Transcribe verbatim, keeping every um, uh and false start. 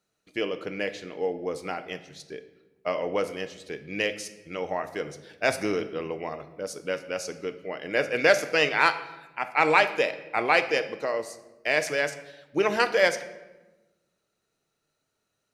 feel a connection or was not interested uh, or wasn't interested. Next, no hard feelings. That's good, uh, Lawana. That's a, that's that's a good point. And that's and that's the thing. I, I I like that. I like that because Ashley asked. We don't have to ask.